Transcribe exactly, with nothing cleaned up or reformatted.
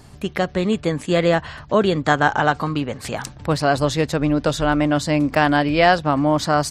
penitenciaria orientada a la convivencia. Pues a las dos y ocho minutos, hora menos en Canarias, vamos a